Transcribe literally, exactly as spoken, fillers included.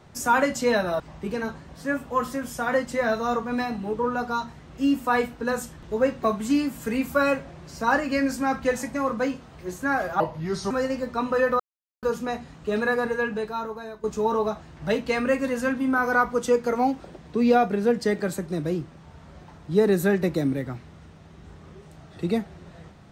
साढ़े छह हजार, ठीक है ना, सिर्फ और सिर्फ साढ़े छह हजार रुपए में मोटोरोला का ई फाइव प्लस। तो भाई पबजी, फ्री फायर सारे गेम्स में आप खेल सकते हैं। और भाई इसना आप ये समझ कि कम बजट तो उसमें कैमरे का रिजल्ट बेकार होगा या कुछ और होगा। भाई कैमरे के रिजल्ट भी मैं अगर आपको चेक करवाऊं तो ये आप रिजल्ट चेक कर सकते हैं। भाई ये रिजल्ट है कैमरे का, ठीक है।